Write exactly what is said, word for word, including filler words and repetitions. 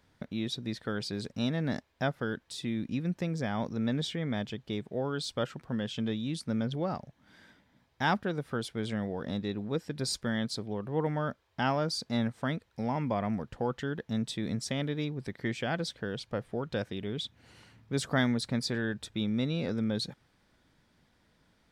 use of these curses, and in an effort to even things out, the Ministry of Magic gave Aurors special permission to use them as well. After the First Wizarding War ended with the disappearance of Lord Voldemort, Alice and Frank Longbottom were tortured into insanity with the Cruciatus Curse by four Death Eaters. This crime was considered to be many of the most